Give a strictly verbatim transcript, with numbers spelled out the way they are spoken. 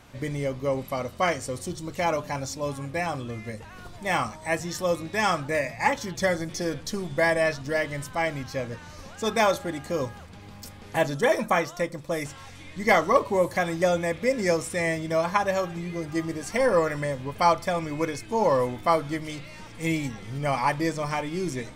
Benio go without a fight. So Tsuchimikado kind of slows him down a little bit. Now, as he slows him down, that actually turns into two badass dragons fighting each other. So that was pretty cool. As the dragon fight's taking place, you got Rokuro kind of yelling at Benio saying, you know, how the hell are you going to give me this hair ornament without telling me what it's for or without giving me any, you know, ideas on how to use it.